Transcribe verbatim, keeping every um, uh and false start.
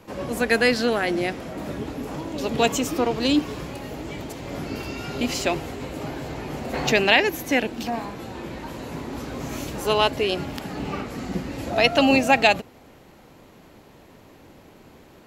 Загадай желание. Заплати сто рублей. И все. Что, нравятся тебе рыбки? Да. Золотые. Поэтому и загадывай.